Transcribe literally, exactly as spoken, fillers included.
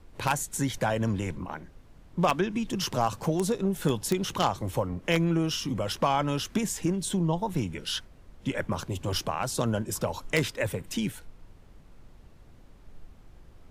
passt sich deinem Leben an. Babbel bietet Sprachkurse in vierzehn Sprachen, von Englisch über Spanisch bis hin zu Norwegisch. Die App macht nicht nur Spaß, sondern ist auch echt effektiv.